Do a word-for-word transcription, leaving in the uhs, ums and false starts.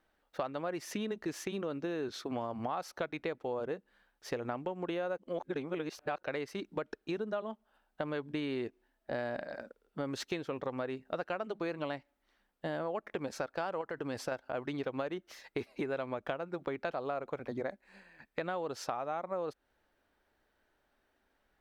So அந்த மாதிரி சீனுக்கு சீன் வந்து சும்மா மாஸ் காட்டிகிட்டே போவார். சில நம்ப முடியாத இவங்களுக்கு கடைசி, பட் இருந்தாலும் நம்ம எப்படி மிஸ்கின் சொல்கிற மாதிரி அதை கடந்து போயிருங்களேன், ஓட்டட்டுமே சார், கார் ஓட்டட்டுமே சார் அப்படிங்கிற மாதிரி இதை நம்ம கடந்து போயிட்டால் நல்லாயிருக்கும்னு நினைக்கிறேன். ஏன்னா ஒரு சாதாரண ஒரு